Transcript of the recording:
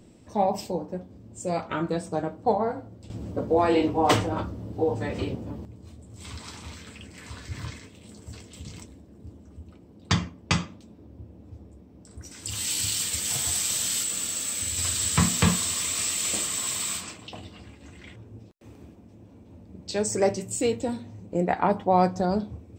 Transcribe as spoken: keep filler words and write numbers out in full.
cow foot. So I'm just going to pour the boiling water over it. Just let it sit in the hot water